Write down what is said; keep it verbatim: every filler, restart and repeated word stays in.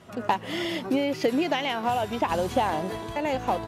你审批咱俩好了，比啥都强。再来个好。